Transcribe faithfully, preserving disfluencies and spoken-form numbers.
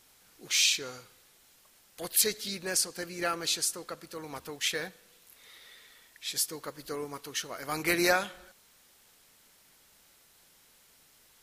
Už po třetí dnes otevíráme šestou kapitolu Matouše, šestou kapitolu Matoušova evangelia.